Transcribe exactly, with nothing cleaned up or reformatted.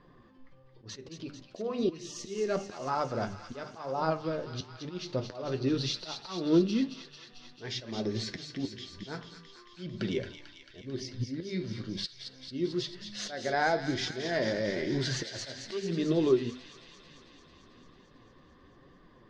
Você tem que conhecer a palavra. E a palavra de Cristo, a palavra de Deus está aonde? Nas chamadas Escrituras, na Bíblia, nos livros, livros sagrados, né? Usa essa terminologia.